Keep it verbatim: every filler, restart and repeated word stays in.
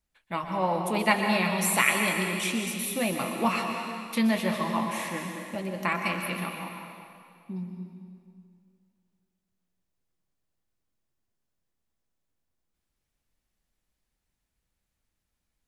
然后做意大利面，然后撒一点那个 cheese 碎嘛，哇，真的是很好吃，对，那个搭配非常好。嗯，